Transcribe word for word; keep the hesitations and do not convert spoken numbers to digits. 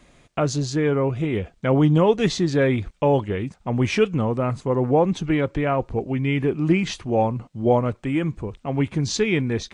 as a zero here. Now we know this is a OR gate, and we should know that for a one to be at the output we need at least one one at the input, and we can see in this